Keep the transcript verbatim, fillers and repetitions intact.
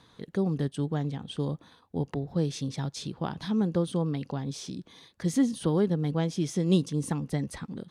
跟我们的主管讲说我不会行销企划，他们都说没关系。可是所谓的没关系是你已经上战场了，